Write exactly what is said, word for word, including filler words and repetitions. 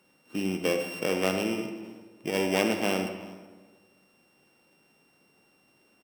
the uh, running, well, one hand